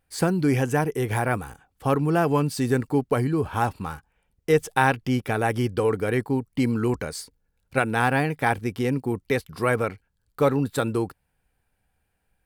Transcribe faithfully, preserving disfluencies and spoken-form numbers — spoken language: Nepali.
सन् दुई हजार एघारमा फर्मुला वन सिजनको पहिलो हाफमा एचआरटीका लागि दौड गरेको टिम लोटस र नारायण कार्तिकेयनको टेस्ट ड्राइभर करुण चन्दोक